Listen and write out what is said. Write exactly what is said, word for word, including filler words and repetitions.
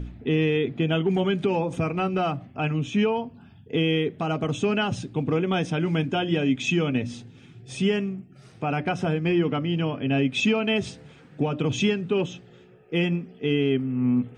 eh, que en algún momento Fernanda anunció eh, para personas con problemas de salud mental y adicciones. cien para casas de medio camino en adicciones, cuatrocientos en eh,